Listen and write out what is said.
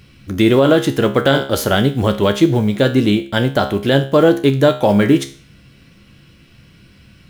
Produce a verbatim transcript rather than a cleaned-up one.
ग्दिरवाला चित्रपटांत असरानीक म्हत्वाची भुमिका दिली आनी तातूंतल्यान परत एकदा कॉमेडी